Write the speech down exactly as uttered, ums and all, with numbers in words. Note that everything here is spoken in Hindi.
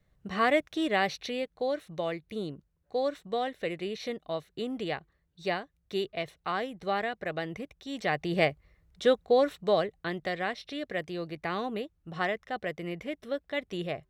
भारत की राष्ट्रीय korfball team korfball federation of India या के एफ़ आई द्वारा प्रबंधित की जाती है, जो कोर्फ़बॉल अंतर्राष्ट्रीय प्रतियोगिताओं में भारत का प्रतिनिधित्व करती है।